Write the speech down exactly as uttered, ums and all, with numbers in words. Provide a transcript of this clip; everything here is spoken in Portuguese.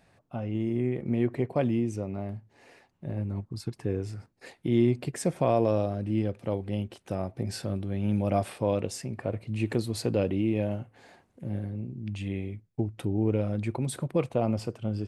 Aí meio que equaliza, né? É, não, com certeza. E o que que você falaria para alguém que está pensando em morar fora, assim, cara? Que dicas você daria, é, de cultura, de como se comportar nessa transição?